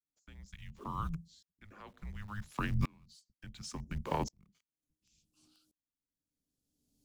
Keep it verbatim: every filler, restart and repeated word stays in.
things that you've heard, and how can we reframe those into something positive?